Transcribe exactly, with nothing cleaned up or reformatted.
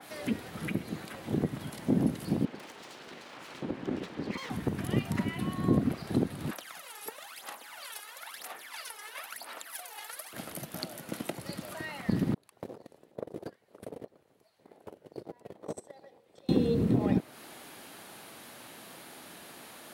seventeen point